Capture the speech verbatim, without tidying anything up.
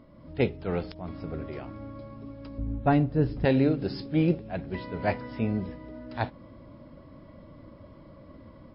take the responsibility on. Scientists tell you the speed at which the vaccines